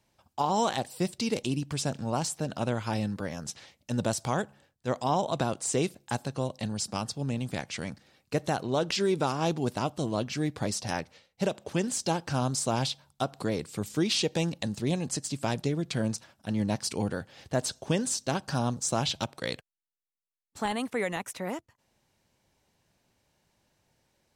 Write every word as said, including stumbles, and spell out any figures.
All at fifty to eighty percent less than other high-end brands. And the best part? They're all about safe, ethical, and responsible manufacturing. Get that luxury vibe without the luxury price tag. Hit up quince.com slash upgrade for free shipping and three sixty-five day returns on your next order. That's quince.com slash upgrade. Planning for your next trip?